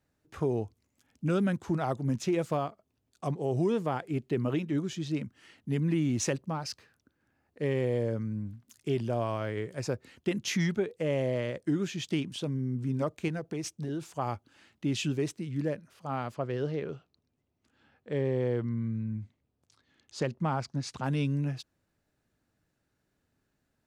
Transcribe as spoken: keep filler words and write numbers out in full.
på noget, man kunne argumentere for, om overhovedet var et uh, marint økosystem, nemlig saltmarsk. Øh, eller øh, altså den type af økosystem, som vi nok kender bedst nede fra det sydvestlige Jylland, fra, fra Vadehavet. Øh, saltmarskene, strandengene.